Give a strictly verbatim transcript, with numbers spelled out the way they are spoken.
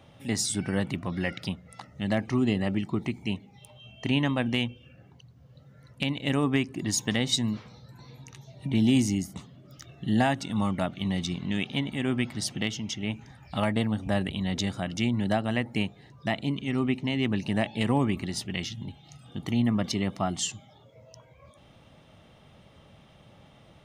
Place ज़रूरत थी blood की, जो ट्रू दे बिल्कुल ठीक थी। Three number they anaerobic respiration releases large amount of energy. No anaerobic respiration चले अगर ढेर मकदार द एनर्जी खारजी, नो दा गलत थे, दा एनएरोबिक नहीं दे बल्कि दा एरोबिक रिस्पिरेशन दी। तो थ्री नंबर चले फाल्स।